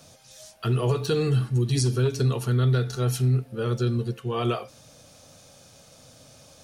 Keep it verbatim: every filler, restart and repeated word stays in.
An Orten, wo diese Welten aufeinandertreffen, werden Rituale